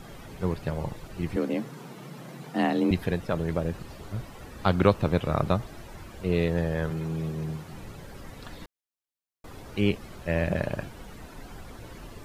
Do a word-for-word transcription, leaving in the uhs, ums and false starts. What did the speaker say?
Noi portiamo i fiori. Eh, l'indifferenziato mi pare. A Grotta Ferrata. E... E... Eh,